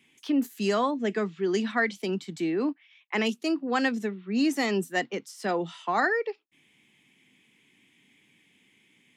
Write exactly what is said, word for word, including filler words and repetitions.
can feel like a really hard thing to do. And I think one of the reasons that it's so hard